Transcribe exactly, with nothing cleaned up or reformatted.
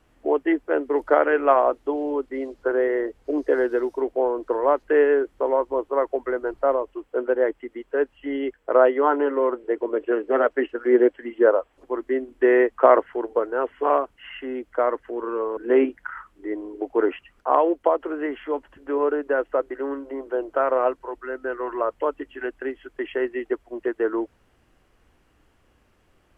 motiv pentru care la a doua dintre punctele de lucru controlate s-a luat măsura complementară a suspenderii activității raioanelor de comercializare a peștelui refrigerat. Vorbim de Carrefour Băneasa și Carrefour Lake din București. Au patruzeci și opt de ore de a stabili un inventar al problemelor la toate cele trei sute șaizeci de puncte de lucru